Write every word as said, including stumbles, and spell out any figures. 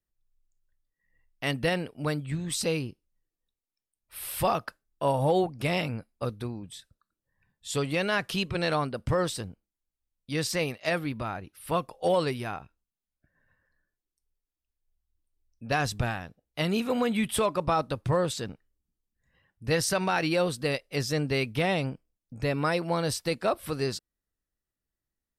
And then when you say, fuck a whole gang of dudes, so you're not keeping it on the person. You're saying everybody. Fuck all of y'all. That's bad. And even when you talk about the person, there's somebody else that is in their gang that might want to stick up for this.